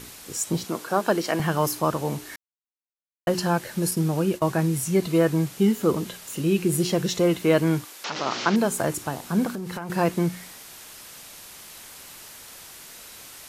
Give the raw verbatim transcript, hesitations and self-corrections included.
ist nicht nur körperlich eine Herausforderung. Im Alltag müssen neu organisiert werden, Hilfe und Pflege sichergestellt werden, aber anders als bei anderen Krankheiten